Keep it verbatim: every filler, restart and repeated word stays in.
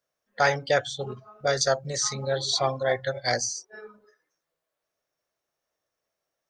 Time Capsule by Japanese singer-songwriter S.